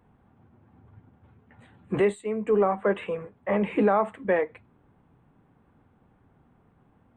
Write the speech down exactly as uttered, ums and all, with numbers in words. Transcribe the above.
They seemed to laugh at him, and he laughed back.